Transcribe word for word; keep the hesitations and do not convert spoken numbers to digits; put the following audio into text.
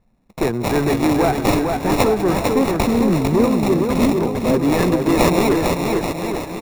In the U S That's over fifteen million people by the end of this year.